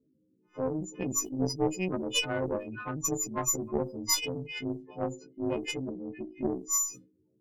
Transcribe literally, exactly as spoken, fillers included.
Both cases working on a child that enhances muscle growth and strength through health electromagnetic fields.